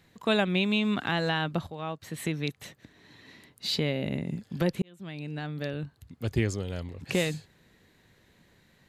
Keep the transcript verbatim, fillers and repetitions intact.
כל המימים על הבחורה האובססיבית, ש... But here's my number. But here's my number. כן.